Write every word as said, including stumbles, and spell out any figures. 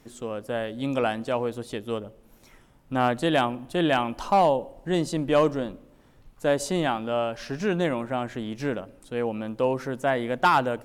所在英格兰教会所写作的。那这两这两套任信标准，在信仰的实质内容上是一致的，所以我们都是在一个大的